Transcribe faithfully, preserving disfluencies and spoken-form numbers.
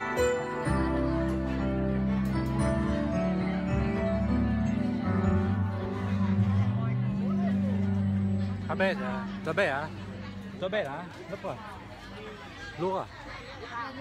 Tao bé à? Tao bé à? Tao bé à? Lúc rồi. Lúc à?